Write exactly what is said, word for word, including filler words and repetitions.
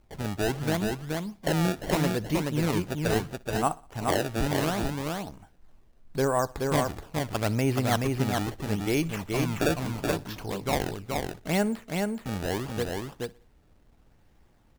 to engage them, engage them and meet some of the deep needs that they're not cannot zoom around. There are there are plenty of amazing amazing opportunities to engage engage certain folks toward goal and and in ways that that